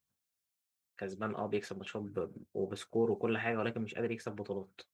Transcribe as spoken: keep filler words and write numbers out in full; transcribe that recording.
كسبان اه بيكسب ماتشات ب- وبسكور وكل حاجة، ولكن مش قادر يكسب بطولات.